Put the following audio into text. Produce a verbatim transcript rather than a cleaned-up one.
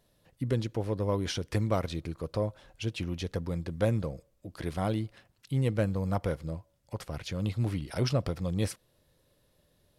I będzie powodował jeszcze tym bardziej tylko to, że ci ludzie te błędy będą ukrywali i nie będą na pewno otwarcie o nich mówili, a już na pewno nie